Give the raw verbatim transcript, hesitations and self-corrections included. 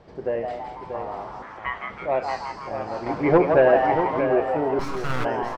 today. today. Uh, us, and we, we hope that we, hope that we will fill this time.